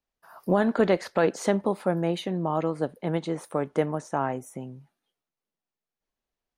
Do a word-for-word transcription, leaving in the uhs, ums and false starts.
One could exploit simple formation models of images for demosizing.